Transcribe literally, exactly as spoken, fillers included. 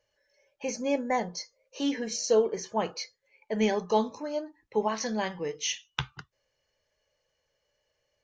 His name meant "he whose soul is white" in the Algonquian Powhatan language.